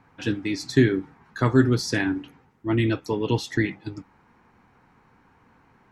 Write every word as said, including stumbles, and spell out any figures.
Imagine these two, covered with sand, running up the little street in the